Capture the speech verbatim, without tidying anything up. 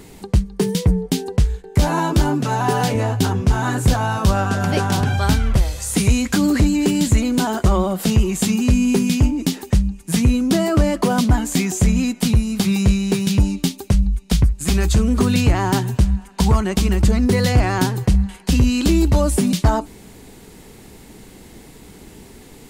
kama mbaya ama sawa. Siku hizi maofisi zimewekwa ma C C T V, zinachungulia kuona kinachoendelea ili bosi up